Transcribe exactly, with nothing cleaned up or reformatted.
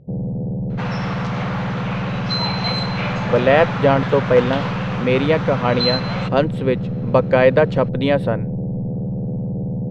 ਵਲੈਤ ਜਾਣ ਤੋਂ ਪਹਿਲਾਂ ਮੇਰੀਆਂ ਕਹਾਣੀਆਂ ਹੰਸ ਵਿੱਚ ਬਾਕਾਇਦਾ ਛਪਦੀਆਂ ਸਨ।